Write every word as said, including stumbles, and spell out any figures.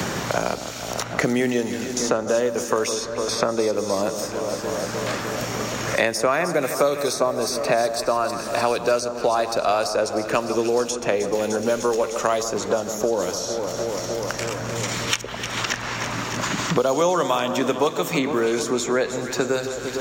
uh, Communion Sunday, the first Sunday of the month. And so I am going to focus on this text on how it does apply to us as we come to the Lord's table and remember what Christ has done for us. But I will remind you, the book of Hebrews was written to the